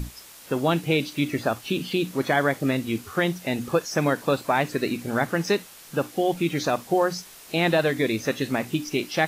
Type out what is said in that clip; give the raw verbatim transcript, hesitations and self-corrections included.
the one-page Future Self cheat sheet, which I recommend you print and put somewhere close by so that you can reference it, the full Future Self course, and other goodies such as my Peakscape checklist,